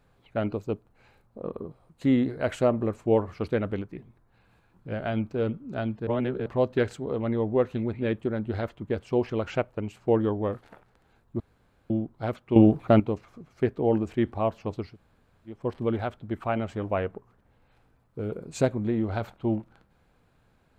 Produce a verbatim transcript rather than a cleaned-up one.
kind of the uh, key example for sustainability. Uh, and um, and when projects, when you're working with nature and you have to get social acceptance for your work, you have to kind of fit all the three parts of the. First of all, you have to be financially viable. Uh, secondly, you have to